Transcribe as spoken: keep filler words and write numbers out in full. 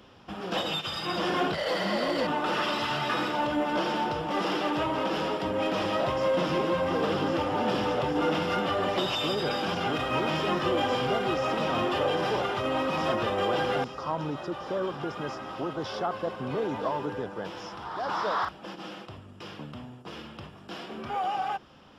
Took care of business with a shot that made all the difference. That's it.